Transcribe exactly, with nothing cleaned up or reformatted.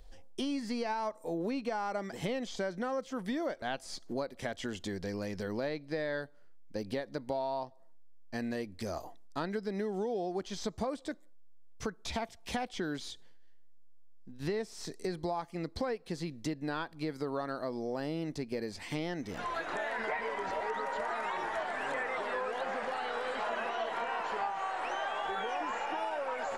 Easy out. We got him. Hinch says, no, let's review it. That's what catchers do. They lay their leg there, they get the ball, and they go. Under the new rule, which is supposed to protect catchers, this is blocking the plate because he did not give the runner a lane to get his hand in.